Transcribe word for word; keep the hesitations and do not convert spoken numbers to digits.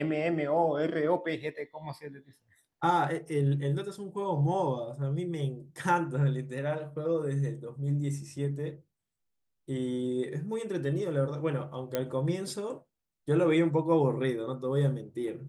M M O R O P G, ¿cómo se le dice? Ah, e- el, el Dota es un juego MOBA, o sea, a mí me encanta, literal, juego desde el dos mil diecisiete y es muy entretenido, la verdad. Bueno, aunque al comienzo yo lo veía un poco aburrido, no te voy a mentir.